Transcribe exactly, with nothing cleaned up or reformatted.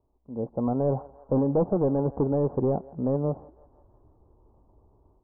de esta manera. El inverso de menos tres medios sería menos